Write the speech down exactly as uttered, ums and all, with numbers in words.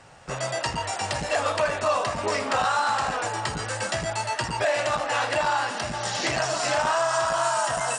Tengo el cuerpo muy mal, pero una gran vida social.